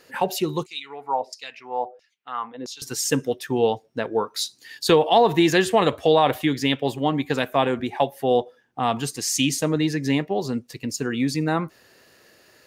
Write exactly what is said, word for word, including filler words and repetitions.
It helps you look at your overall schedule. Um, and it's just a simple tool that works. So all of these, I just wanted to pull out a few examples. One, because I thought it would be helpful um, just to see some of these examples and to consider using them.